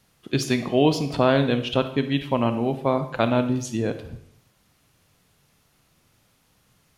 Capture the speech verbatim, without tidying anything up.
ist in großen Teilen im Stadtgebiet von Hannover kanalisiert.